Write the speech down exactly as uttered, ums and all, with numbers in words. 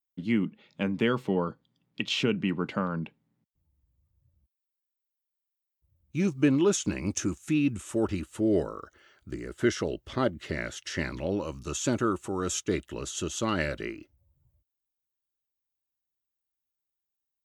Ute, and therefore it should be returned. You've been listening to Feed forty-four, the official podcast channel of the Center for a Stateless Society.